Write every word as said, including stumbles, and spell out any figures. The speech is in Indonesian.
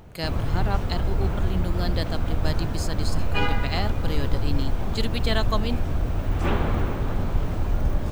K berharap R U U Perlindungan Data Pribadi bisa disahkan D P R periode ini. Juru bicara Kominfo